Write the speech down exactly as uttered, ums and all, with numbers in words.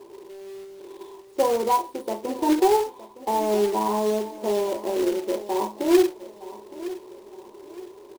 So that's the second temple, and now let's put a little bit faster.